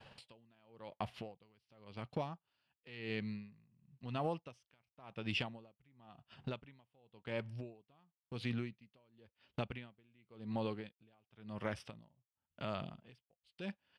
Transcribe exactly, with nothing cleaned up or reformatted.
costa un euro a foto questa cosa qua. E una volta scartata, diciamo, la prima, la prima foto che è vuota, così lui ti toglie la prima pellicola in modo che le altre non restano uh, esposte,